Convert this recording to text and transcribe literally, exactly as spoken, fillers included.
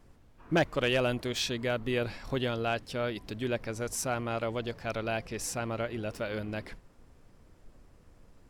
Mekkora jelentőséggel bír, hogyan látja itt a gyülekezet számára, vagy akár a lelkész számára, illetve önnek?